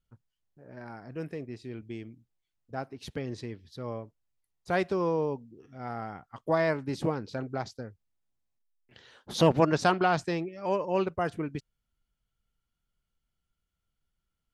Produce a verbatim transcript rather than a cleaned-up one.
uh, I don't think this will be that expensive. So try to uh, acquire this one, Sunblaster. So for the sandblasting, all, all the parts will be